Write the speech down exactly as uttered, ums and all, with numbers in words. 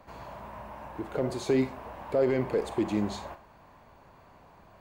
We've come to see Dave Empet's pigeons.